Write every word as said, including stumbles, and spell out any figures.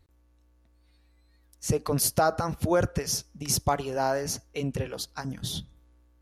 Se constatan fuertes disparidades entre los años.